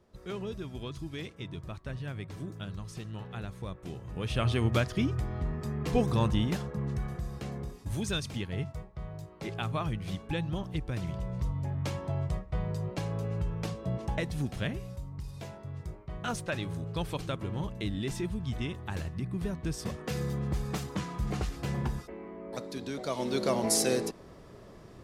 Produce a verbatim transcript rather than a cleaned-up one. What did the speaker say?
Heureux de vous retrouver et de partager avec vous un enseignement à la fois pour recharger vos batteries, pour grandir, vous inspirer et avoir une vie pleinement épanouie. Êtes-vous prêts? Installez-vous confortablement et laissez-vous guider à la découverte de soi. Acte deux, quarante-deux quarante-sept.